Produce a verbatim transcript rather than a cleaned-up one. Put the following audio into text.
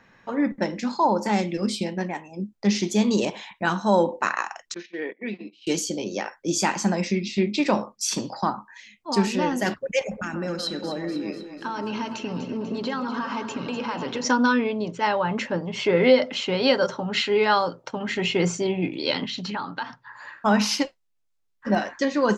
到日本之后，在留学的两年的时间里，然后把就是日语学习了一下，一下，相当于是是这种情况。就哇，那是在国内的话，没有学过日语。啊，你还挺你你这样的话还挺厉害的，就相当于你在完成学业学业的同时，要同时学习语言，是这样吧？哦，是的，就是我